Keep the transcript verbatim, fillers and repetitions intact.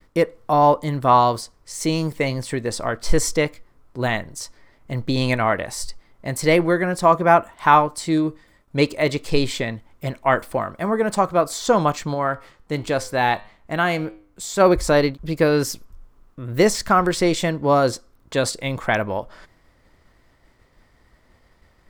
It all involves seeing things through this artistic lens and being an artist. And today we're going to talk about how to make education an art form. And we're going to talk about so much more than just that. And I am so excited because this conversation was just incredible.